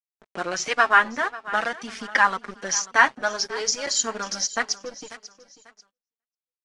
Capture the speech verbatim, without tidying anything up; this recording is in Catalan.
Per la seva banda, va ratificar la potestat de l'Església sobre els estats pontifícia.